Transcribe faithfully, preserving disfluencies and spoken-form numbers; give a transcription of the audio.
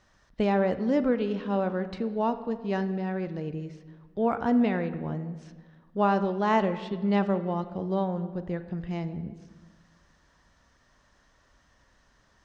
They are at liberty, however, to walk with young married ladies or unmarried ones, while the latter should never walk alone with their companions.